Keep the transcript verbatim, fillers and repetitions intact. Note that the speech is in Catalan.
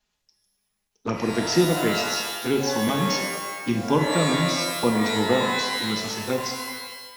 La protecció d'aquests drets humans importa més quan els governs i les societats